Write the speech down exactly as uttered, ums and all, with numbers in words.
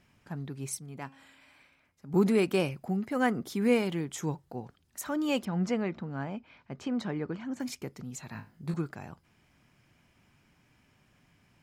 감독이 있습니다. 모두에게 공평한 기회를 주었고 선의의 경쟁을 통해 팀 전력을 향상시켰던 이 사람 누굴까요?